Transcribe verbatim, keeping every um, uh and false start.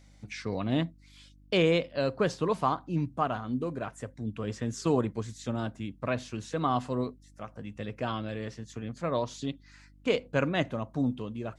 e eh, questo lo fa imparando grazie appunto ai sensori posizionati presso il semaforo. Si tratta di telecamere, sensori infrarossi che permettono appunto di